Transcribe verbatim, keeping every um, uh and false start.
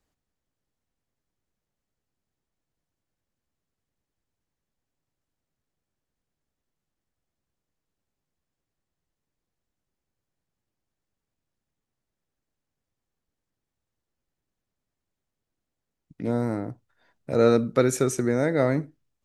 Ah, era, pareceu ser bem legal, hein?